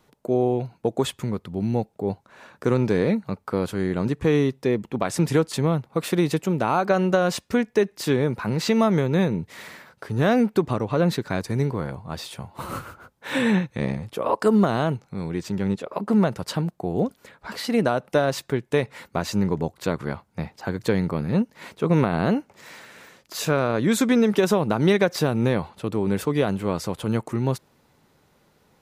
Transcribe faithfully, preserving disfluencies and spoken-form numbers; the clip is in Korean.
없고 먹고 싶은 것도 못 먹고. 그런데 아까 저희 람디페이 때 또 말씀드렸지만 확실히 이제 좀 나아간다 싶을 때쯤 방심하면은 그냥 또 바로 화장실 가야 되는 거예요. 아시죠? 예, 조금만, 우리 진경이 조금만 더 참고, 확실히 나았다 싶을 때 맛있는 거 먹자고요. 네, 자극적인 거는 조금만. 자, 유수빈님께서 남일 같지 않네요. 저도 오늘 속이 안 좋아서 저녁 굶었,